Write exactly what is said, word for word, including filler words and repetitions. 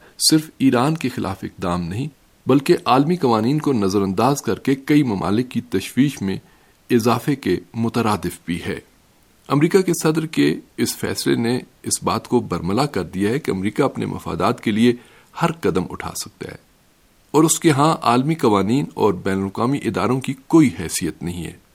صرف ایران کے خلاف اقدام نہیں بلکہ عالمی قوانین کو نظر انداز کر کے کئی ممالک کی تشویش میں اضافے کے مترادف بھی ہے۔ امریکہ کے صدر کے اس فیصلے نے اس بات کو برملا کر دیا ہے کہ امریکہ اپنے مفادات کے لیے ہر قدم اٹھا سکتا ہے اور اس کے ہاں عالمی قوانین اور بین الاقوامی اداروں کی کوئی حیثیت نہیں ہے۔